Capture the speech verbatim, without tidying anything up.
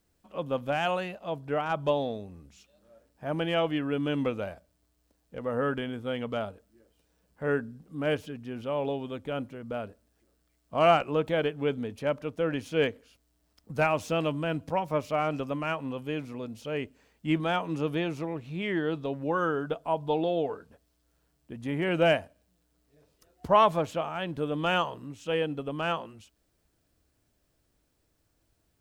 of the valley of dry bones. How many of you remember that? Ever heard anything about it? Heard messages all over the country about it. All right, look at it with me. Chapter thirty-six. Thou son of man, prophesy unto the mountains of Israel, and say, Ye mountains of Israel, hear the word of the Lord. Did you hear that? Yes. Prophesying to the mountains, saying to the mountains,